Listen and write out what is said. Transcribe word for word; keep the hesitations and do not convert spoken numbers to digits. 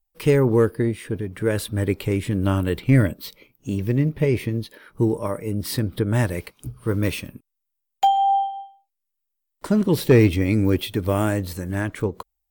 Care workers should address medication non-adherence, even in patients who are in symptomatic remission. Clinical staging, which divides the natural